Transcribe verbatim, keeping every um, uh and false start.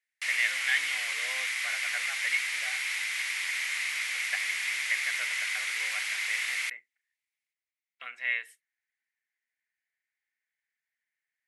tener un año o dos para sacar una película está difícil, si alcanzas a sacar algo bastante decente. Entonces,